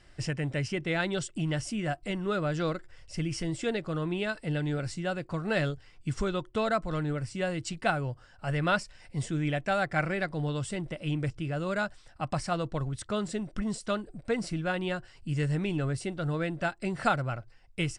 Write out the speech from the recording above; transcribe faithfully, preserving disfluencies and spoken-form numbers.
De setenta y siete años y nacida en Nueva York, se licenció en Economía en la Universidad de Cornell y fue doctora por la Universidad de Chicago. Además, en su dilatada carrera como docente e investigadora, ha pasado por Wisconsin, Princeton, Pensilvania y desde mil novecientos noventa en Harvard. Es